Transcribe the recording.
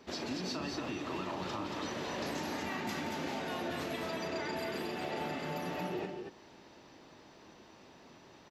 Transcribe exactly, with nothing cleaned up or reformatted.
Inside the vehicle at all times.